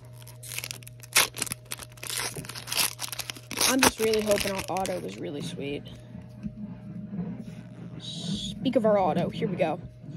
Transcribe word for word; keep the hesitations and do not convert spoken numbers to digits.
I'm just really hoping our auto was really sweet. Speak of our auto, here we go.